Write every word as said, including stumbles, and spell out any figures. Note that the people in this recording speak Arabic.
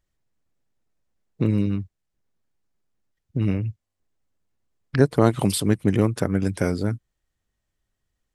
امم. امم. جت معاك خمسمائة مليون تعمل اللي انت عايزاه.